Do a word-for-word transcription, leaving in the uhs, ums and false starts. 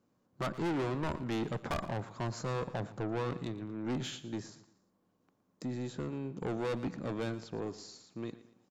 but it will not be a part of Council of the World in which this decision over big events was made.